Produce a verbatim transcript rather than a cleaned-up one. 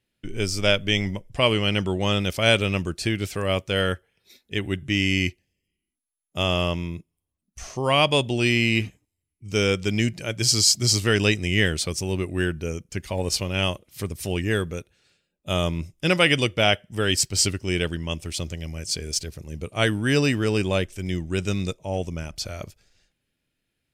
as that being probably my number one. If I had a number two to throw out there, it would be um, probably the the new. Uh, this is this is very late in the year, so it's a little bit weird to to call this one out for the full year. But um, and if I could look back very specifically at every month or something, I might say this differently. But I really, really like the new rhythm that all the maps have.